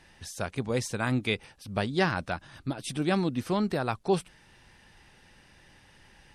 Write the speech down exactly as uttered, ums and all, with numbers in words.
che può essere anche sbagliata, ma ci troviamo di fronte alla costruzione